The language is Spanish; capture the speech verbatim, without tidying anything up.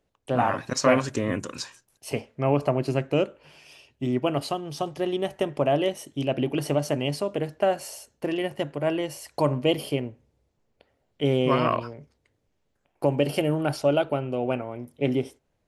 Nah, Claro, ya sabemos de bueno, quién es entonces. sí, me gusta mucho ese actor. Y bueno, son, son tres líneas temporales y la película se basa en eso, pero estas tres líneas temporales convergen, Wow. en- convergen en una sola cuando, bueno, él